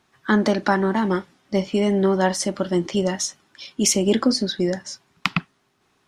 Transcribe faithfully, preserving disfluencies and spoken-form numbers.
Ante el panorama, deciden no darse por vencidas y seguir con sus vidas.